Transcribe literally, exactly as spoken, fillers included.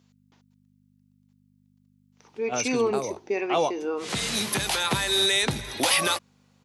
Включи Лунтик первый сезон.